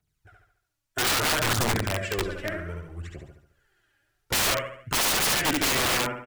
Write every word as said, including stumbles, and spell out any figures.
That shows, I can't remember which one. But